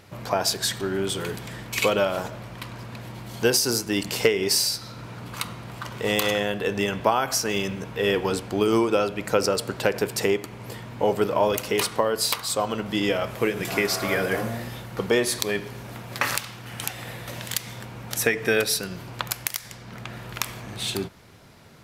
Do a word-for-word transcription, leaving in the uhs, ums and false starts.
plastic screws, or but uh, this is the case. And in the unboxing, it was blue. That was because that was protective tape over the, all the case parts. So I'm going to be uh, putting the case together. But basically, take this and it should